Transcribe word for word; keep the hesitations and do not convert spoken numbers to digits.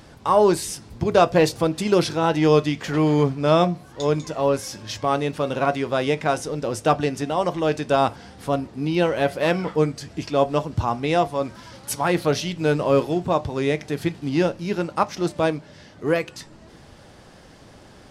Aus Budapest von Tilos Radio, die Crew, ne? Und aus Spanien von Radio Vallecas und aus Dublin sind auch noch Leute da von Near F M und ich glaube noch ein paar mehr von zwei verschiedenen Europa-Projekte finden hier ihren Abschluss beim Wrecked